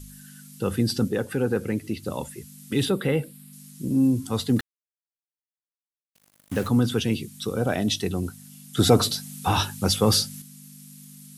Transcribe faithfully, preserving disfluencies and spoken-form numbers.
Da findest du einen Bergführer, der bringt dich da auf. Ist okay. Hast du im Da kommen wir jetzt wahrscheinlich zu eurer Einstellung. Du sagst, ah, was, was?